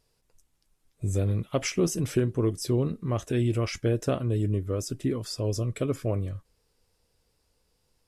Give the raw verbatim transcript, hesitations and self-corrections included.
Seinen Abschluss in Filmproduktion machte er jedoch später an der University of Southern California.